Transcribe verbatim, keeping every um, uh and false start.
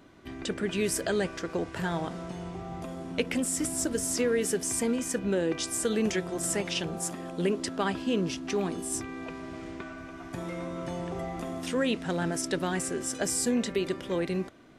to produce electrical power. It consists of a series of semi-submerged cylindrical sections linked by hinged joints. Three Pelamis devices are soon to be deployed in